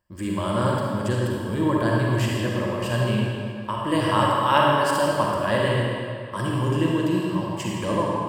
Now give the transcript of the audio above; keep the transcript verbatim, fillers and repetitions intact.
विमानांत म्हज्या दोनूय वटांनी बशिल्ल्या प्रवाशांनी आपले हात आर्मरॅस्टार पातळायले आनी मदले मदीं हांव चिड्डलों.